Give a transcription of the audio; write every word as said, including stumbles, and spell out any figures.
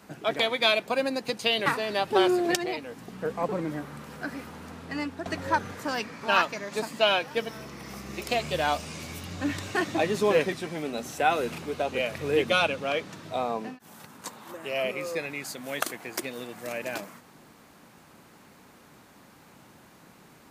Okay, we got it. Put him in the container. Yeah. Stay in that plastic put container. Here, I'll put him in here. Okay. And then put the cup to like block no, it or just, something. Just uh, give it. He can't get out. I just want a picture of him in the salad without the yeah, lid. You got it, right? Um, yeah, he's going to need some moisture because he's getting a little dried out.